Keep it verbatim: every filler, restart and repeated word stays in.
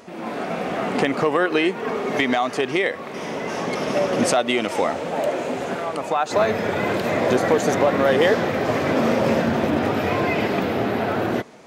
can covertly be mounted here inside the uniform. On the flashlight, just push this button right here.